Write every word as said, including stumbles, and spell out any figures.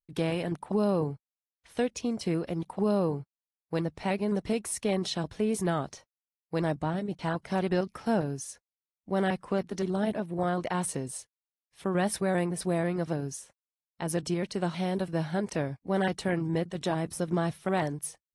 Gay and Quo. thirteen two and Quo. When the peg in the pigskin shall please not. When I buy me Calcutta-built clothes. When I quit the delight of wild asses. For S wearing the swearing of oaths. As a deer to the hand of the hunter. When I turn mid the jibes of my friends.